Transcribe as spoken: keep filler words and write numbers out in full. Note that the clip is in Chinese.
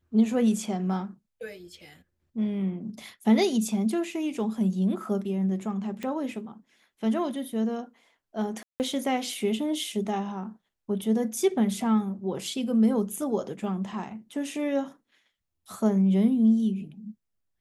你说以前吗？对，以前。嗯，反正以前就是一种很迎合别人的状态，不知道为什么。反正我就觉得，呃，特别是在学生时代哈，我觉得基本上我是一个没有自我的状态，就是很人云亦云。